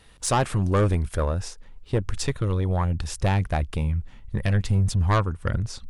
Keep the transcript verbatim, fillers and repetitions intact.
Aside from loathing Phyllis, he had particularly wanted to stag that game and entertain some Harvard friends.